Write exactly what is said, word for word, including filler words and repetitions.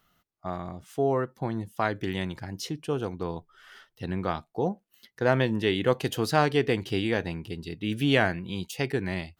어, four point five billion이니까 한 칠조 정도 되는 것 같고, 그 다음에 이제 이렇게 조사하게 된 계기가 된 게 이제 리비안이 최근에